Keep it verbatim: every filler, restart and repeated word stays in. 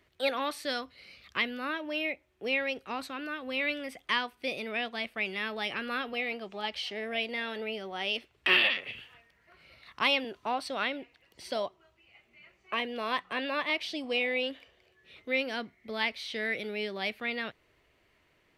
And also, I'm not wear wearing. Also, I'm not wearing this outfit in real life right now. Like, I'm not wearing a black shirt right now in real life. I am also. I'm so. I'm not. I'm not actually wearing wearing a black shirt in real life right now.